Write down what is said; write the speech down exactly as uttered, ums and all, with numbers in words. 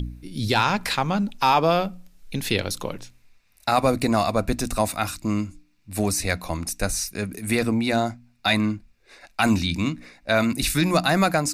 Ja, kann man, aber in faires Gold. Aber genau, aber bitte drauf achten, wo es herkommt. Das äh, wäre mir ein Anliegen. Ähm, ich will nur einmal ganz